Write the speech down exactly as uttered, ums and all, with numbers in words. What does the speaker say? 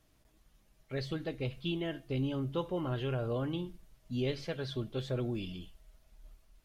Resulta que Skinner tenía un topo mayor a Donnie y ese resultó ser Willie.